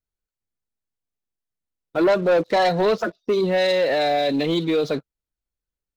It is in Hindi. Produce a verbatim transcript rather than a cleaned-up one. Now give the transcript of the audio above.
मतलब क्या हो सकती है, अ, नहीं भी हो सकती।